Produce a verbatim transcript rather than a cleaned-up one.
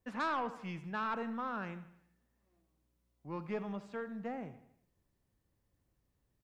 his house, he's not in mine. We'll give him a certain day.